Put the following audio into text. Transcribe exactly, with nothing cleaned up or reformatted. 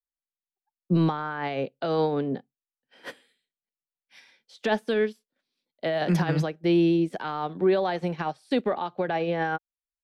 my own stressors, uh, mm-hmm. times like these, um, realizing how super awkward I am.